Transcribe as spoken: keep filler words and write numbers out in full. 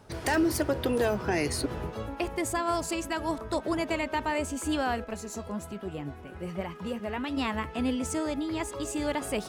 Estamos acostumbrados a eso. Este sábado seis de agosto, únete a la etapa decisiva del proceso constituyente. Desde las diez de la mañana, en el Liceo de Niñas Isidora Seg,